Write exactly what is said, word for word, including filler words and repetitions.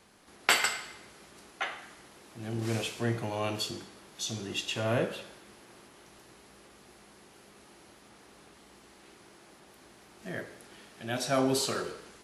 And then we're going to sprinkle on some, some of these chives. There. And that's how we'll serve it.